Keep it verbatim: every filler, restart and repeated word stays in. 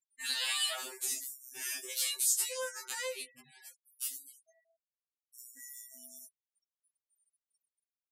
You keep stealing the bait.